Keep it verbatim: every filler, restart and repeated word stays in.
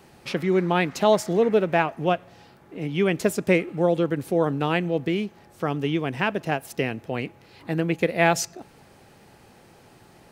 If you wouldn't mind, tell us a little bit about what you anticipate World Urban Forum nine will be from the U N Habitat standpoint, and then we could ask